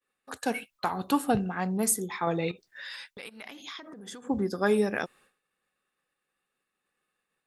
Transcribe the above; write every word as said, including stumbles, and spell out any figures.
أكتر تعاطفًا مع الناس اللي حواليّا، لإن أي حد باشوفه بيتغيّر أو